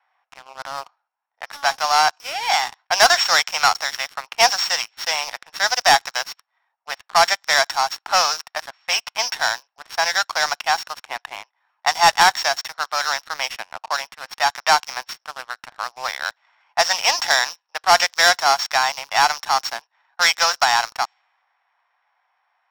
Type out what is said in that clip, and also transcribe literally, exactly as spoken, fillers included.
Be a little, expect a lot. Yeah. Another story came out Thursday from Kansas City saying a conservative activist with Project Veritas posed as a fake intern with Senator Claire McCaskill's campaign and had access to her voter information, according to a stack of documents delivered to her lawyer. As an intern, the Project Veritas guy named Adam Thompson, or he goes by Adam Thompson,